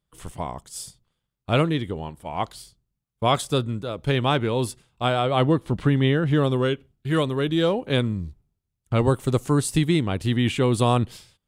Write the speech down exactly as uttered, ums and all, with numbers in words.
for Fox. I don't need to go on Fox. Fox doesn't uh, pay my bills. I, I I work for Premiere here on the ra- here on the radio, and I work for the First T V. My T V show's on